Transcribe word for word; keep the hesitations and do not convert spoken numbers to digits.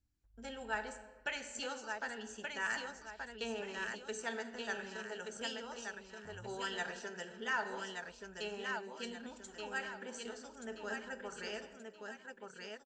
de lugares de preciosos para lugares visitar, preciosos para eh, visitar, especialmente en la región eh, de los especialmente en la ríos región de los o en la ríos región de los o en lagos. la región de los Eh, lagos, en la Tienes región muchos de los lugares lagos. Tienes preciosos donde muchos puedes lugares preciosos recorrer donde puedes recorrer